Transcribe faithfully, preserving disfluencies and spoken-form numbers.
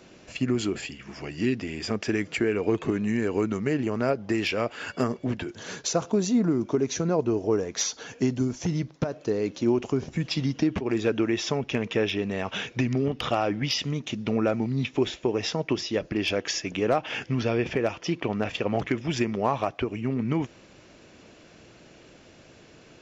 Philosophie. Vous voyez, des intellectuels reconnus et renommés, il y en a déjà un ou deux. Sarkozy, le collectionneur de Rolex, et de Philippe Patek et autres futilités pour les adolescents quinquagénaires. Des montres à huit SMIC dont la momie phosphorescente, aussi appelée Jacques Séguéla, nous avait fait l'article en affirmant que vous et moi raterions nos